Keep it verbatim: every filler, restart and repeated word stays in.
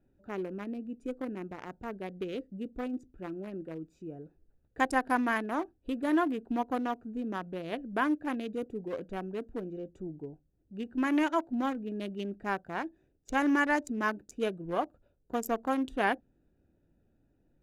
kalo mane gitieko namba apar gadek gi points prang'wen gauchiel. Kata kamano, higano gik moko nok dhi maber bang' kane jotugo otamre puonjre tugo. Gik mane ok morgi ne gin kaka chal marach mag tiegruok, koso kontrak,